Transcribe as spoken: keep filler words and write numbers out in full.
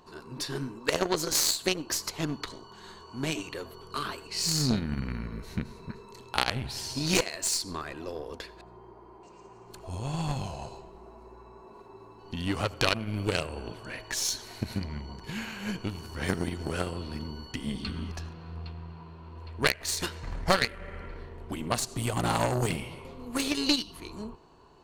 And there was a Sphinx temple made of ice. Hmm. Ice? Yes, my lord. Oh. You have done well, Rex. Very well indeed. Rex, hurry! We must be on our way. We're leaving?